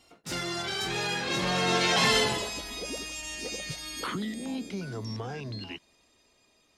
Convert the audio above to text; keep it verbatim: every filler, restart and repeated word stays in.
Creating a mindless